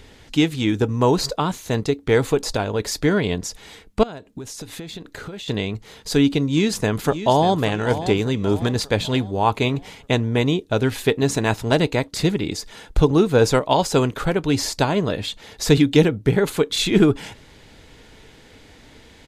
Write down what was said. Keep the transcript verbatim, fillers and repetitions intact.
give you the most authentic barefoot style experience, but with sufficient cushioning so you can use them for use all them for manner all of daily movement, especially walking and many other fitness and athletic activities. Paluvas are also incredibly stylish, so you get a barefoot shoe